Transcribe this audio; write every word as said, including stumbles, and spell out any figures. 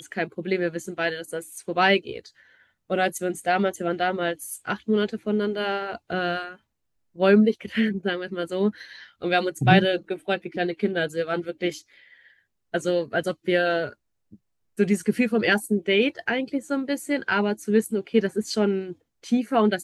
ist kein Problem, wir wissen beide, dass das vorbeigeht. Oder als wir uns damals, wir waren damals acht Monate voneinander äh, räumlich getrennt, sagen wir es mal so. Und wir haben uns mhm. beide gefreut wie kleine Kinder. Also wir waren wirklich, also als ob wir so dieses Gefühl vom ersten Date eigentlich so ein bisschen, aber zu wissen, okay, das ist schon tiefer und das